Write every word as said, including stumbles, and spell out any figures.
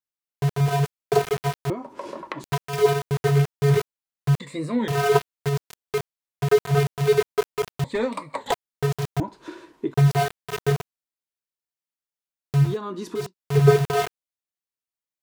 Ensuite les ongles. Cœur. Et il y a un dispositif